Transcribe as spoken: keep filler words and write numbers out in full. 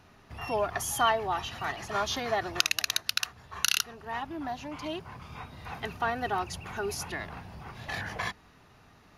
for a side wash harness, and I'll show you that a little later. You're going to grab your measuring tape and find the dog's pro sternum.